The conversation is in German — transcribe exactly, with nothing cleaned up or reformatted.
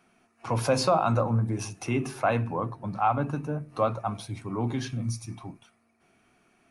Professor an der Universität Freiburg und arbeitete dort am Psychologischen Institut.